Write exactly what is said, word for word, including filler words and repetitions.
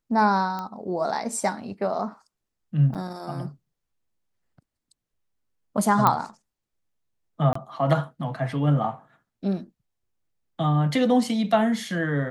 那我来想一个，嗯，嗯，好，我想好好，了。嗯，好的，那我开始问了啊。嗯，嗯，这个东西一般是